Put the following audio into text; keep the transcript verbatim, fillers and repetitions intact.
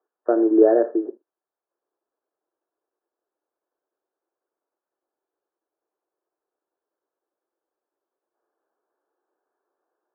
familiar así.